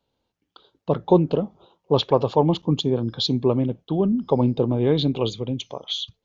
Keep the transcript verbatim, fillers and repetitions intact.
Per contra, les plataformes consideren que simplement actuen com a intermediaris entre les diferents parts.